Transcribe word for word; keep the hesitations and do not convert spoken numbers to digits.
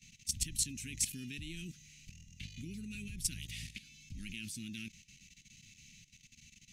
tips and tricks for a video, go over to my website, mark absalon dot com.